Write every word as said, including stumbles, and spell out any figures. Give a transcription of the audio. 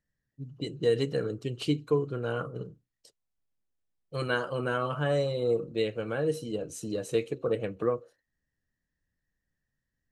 Y y es literalmente un cheat code, una, un- una, una hoja de, de, jue madre, si ya, si ya sé que, por ejemplo,